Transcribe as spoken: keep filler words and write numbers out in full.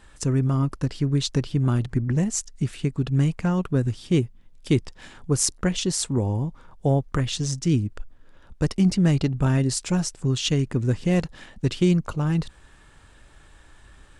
The remark that he wished that he might be blessed if he could make out whether he, Kit, was precious raw or precious deep, but intimated by a distrustful shake of the head that he inclined